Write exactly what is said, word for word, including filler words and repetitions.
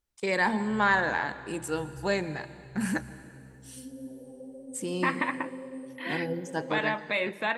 que eras mala y sos buena. Sí, no me gusta correr. Para pensar